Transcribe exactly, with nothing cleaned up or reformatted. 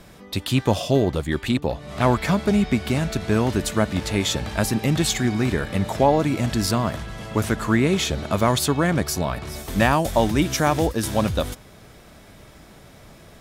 To keep a hold of your people, our company began to build its reputation as an industry leader in quality and design with the creation of our ceramics lines. Now, Elite Travel is one of the